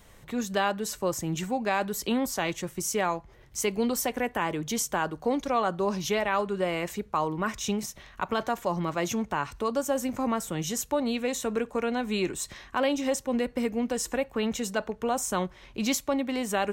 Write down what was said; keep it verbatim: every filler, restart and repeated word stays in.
que os dados fossem divulgados em um site oficial. Segundo o secretário de Estado Controlador-Geral do D F, Paulo Martins, a plataforma vai juntar todas as informações disponíveis sobre o coronavírus, além de responder perguntas frequentes da população e disponibilizar